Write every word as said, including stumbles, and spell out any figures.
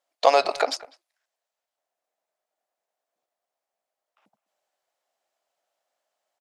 T'en as d'autres comme ça?